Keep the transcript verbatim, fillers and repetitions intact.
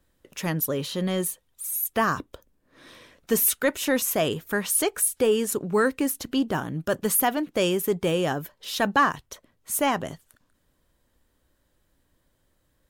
translation is stop. The scriptures say, for six days work is to be done, but the seventh day is a day of Shabbat, Sabbath.